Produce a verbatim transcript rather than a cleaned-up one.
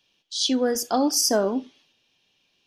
She was also